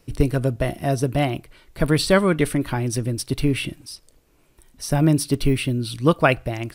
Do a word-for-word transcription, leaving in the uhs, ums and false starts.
think of a ba- as a bank, covers several different kinds of institutions. Some institutions look like banks,